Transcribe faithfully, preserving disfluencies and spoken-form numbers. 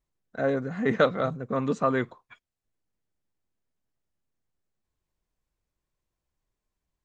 ايوه دي حقيقة فعلا، احنا كنا ندوس عليكم.